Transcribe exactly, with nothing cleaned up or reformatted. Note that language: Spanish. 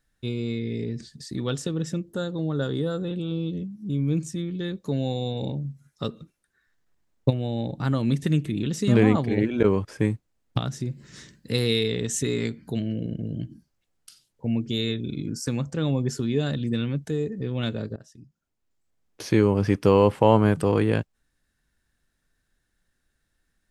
eh, s- igual se presenta como la vida del Invencible, como, ah, como, ah, no, Mister Increíble se Del llamaba, po. increíble, vos, sí. Ah, sí. Eh, se, como, como que el- se muestra como que su vida literalmente es una caca, así. Sí, vos, así todo fome, todo ya.